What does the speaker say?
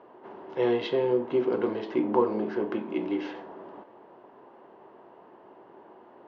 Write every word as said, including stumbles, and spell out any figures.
an additional gift a domestic bond makes a big relief